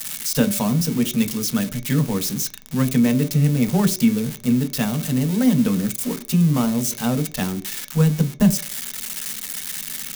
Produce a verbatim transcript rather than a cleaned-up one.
Stud farms at which Nicholas might procure horses recommended to him a horse dealer in the town and a landowner fourteen miles out of town who had the best